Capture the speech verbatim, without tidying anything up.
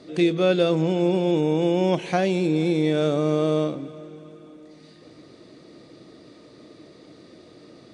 قبله حيا.